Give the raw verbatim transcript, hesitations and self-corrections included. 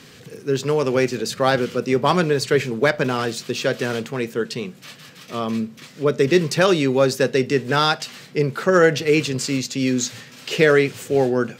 there's no other way to describe it, but the Obama administration weaponized the shutdown in twenty thirteen. Um, what they didn't tell you was that they did not encourage agencies to use carry-forward